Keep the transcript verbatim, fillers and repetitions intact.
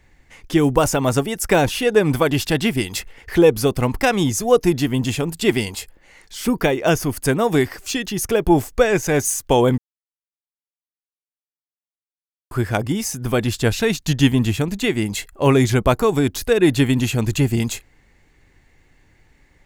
Kiełbasa mazowiecka siedem dwadzieścia dziewięć. Chleb z otrąbkami złoty dziewięćdziesiąt dziewięć. Szukaj asów cenowych w sieci sklepów P S S z Połem. Haggis dwadzieścia sześć dziewięćdziesiąt dziewięć. Olej rzepakowy cztery dziewięćdziesiąt dziewięć.